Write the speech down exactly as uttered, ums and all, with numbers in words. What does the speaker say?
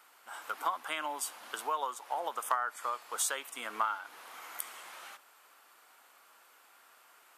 the pump panels as well as all of the fire truck with safety in mind.